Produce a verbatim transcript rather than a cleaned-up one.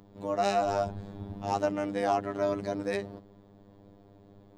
కూడా ఆదరణ అనేది ఆటో డ్రైవర్లకి అనేది